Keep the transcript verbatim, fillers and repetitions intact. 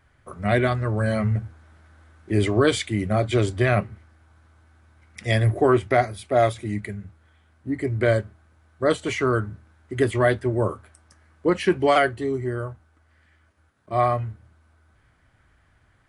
or Night on the Rim is risky, not just dim. And of course, Spassky, you can you can bet, rest assured, he gets right to work. What should black do here? Um,